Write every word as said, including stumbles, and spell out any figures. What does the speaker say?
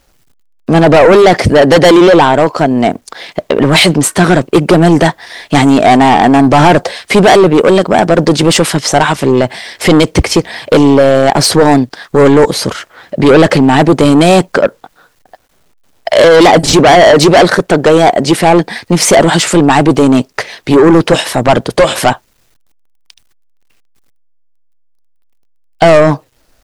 ما انا بقول لك ده, ده دليل العراقه، ان الواحد مستغرب ايه الجمال ده. يعني انا انا انبهرت. في بقى اللي بيقول لك بقى برضه دي بشوفها بصراحه في في النت كتير، اسوان والاقصر بيقول لك المعابد هناك. آه لا دي بقى دي بقى الخطه الجايه دي، فعلا نفسي اروح اشوف المعابد هناك، بيقولوا تحفه برضه تحفه. اه